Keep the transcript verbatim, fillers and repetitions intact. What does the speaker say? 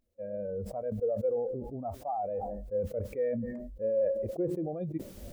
eh, sarebbe davvero un, un affare, eh, perché eh, questi momenti